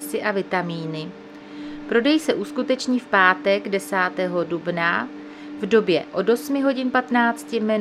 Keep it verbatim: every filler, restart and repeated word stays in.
a vitamíny. Prodej se uskuteční v pátek desátého dubna v době od osmi hodin patnáct minut